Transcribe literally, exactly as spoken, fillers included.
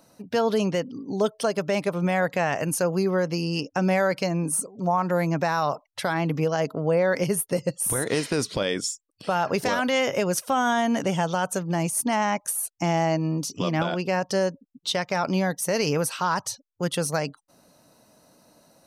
building that looked like a Bank of America. And so we were the Americans wandering about trying to be like, where is this? Where is this place? But we found well, it. It was fun. They had lots of nice snacks. And, you know, that. we got to check out New York City. It was hot, which was like